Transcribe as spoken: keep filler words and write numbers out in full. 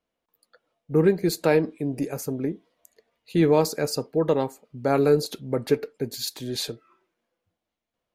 During his time in the Assembly, he was a supporter of balanced budget legislation.